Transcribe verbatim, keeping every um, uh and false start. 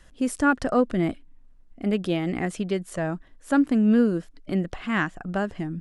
He stopped to open it, and again, as he did so, something moved in the path above him.